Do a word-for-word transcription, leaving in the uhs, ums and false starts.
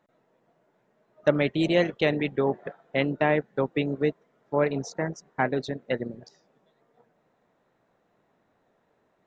The material can be doped N-type doping with, for instance, halogen elements.